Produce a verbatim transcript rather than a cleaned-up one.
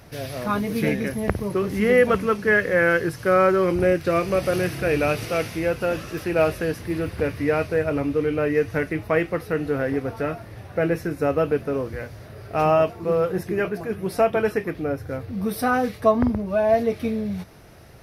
खाने पीने की। तो ये मतलब कि इसका जो हमने चार माह पहले इसका इलाज स्टार्ट किया था, इस इलाज से इसकी जो कैफियत है अल्हम्दुलिल्लाह ये पैंतीस परसेंट जो है ये बच्चा पहले से ज़्यादा बेहतर हो गया है। आप इसकी जब इसके गुस्सा पहले से कितना है इसका गुस्सा कम हुआ है, लेकिन